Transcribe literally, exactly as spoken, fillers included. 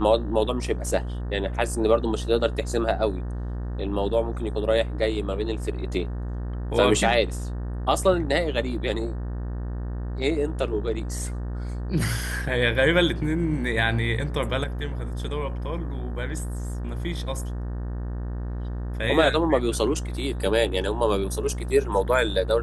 الموضوع مش هيبقى سهل، يعني حاسس ان برضو مش هتقدر تحسمها قوي. الموضوع ممكن يكون رايح جاي ما بين الفرقتين، هو فمش اكيد. عارف. اصلا النهائي غريب، يعني ايه انتر وباريس؟ هي غريبة الاتنين، يعني انتر بقالها كتير ما خدتش دوري ابطال، وباريس مفيش اصلا، هما فهي يعتبر ما بيوصلوش كتير كمان، يعني هما ما بيوصلوش كتير. موضوع الدوري